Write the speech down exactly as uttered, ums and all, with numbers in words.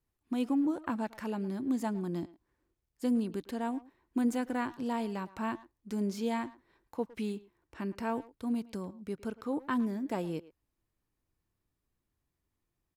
मैगंबो आबाद खालामनो मोजां मोनो। जोंनि बोथोराव मोनजाग्रा लाइ लाफा, दुन्दिया, कफि, फान्थाव, टमेट' बेफोरखौ आङो गायो।